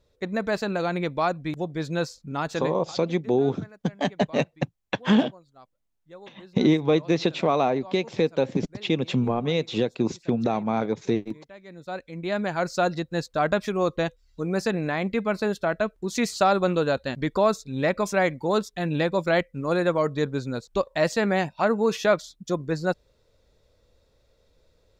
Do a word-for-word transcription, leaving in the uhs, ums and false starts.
इतने पैसे लगाने के बाद भी वो बिजनेस ना चले, Só, só de boa. E, mas deixa eu te falar, e o que que você está assistindo ultimamente, já que os filmes da Marvel से डेटा के अनुसार इंडिया में हर साल जितने स्टार्टअप शुरू होते हैं उनमें से नब्बे परसेंट स्टार्टअप उसी साल बंद हो जाते हैं because lack of right goals and lack of right knowledge about their business. तो ऐसे में हर वो शख्स जो बिजनेस